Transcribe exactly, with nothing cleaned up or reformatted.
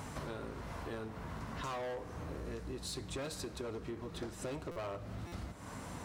uh, and how it, it's suggested to other people to think about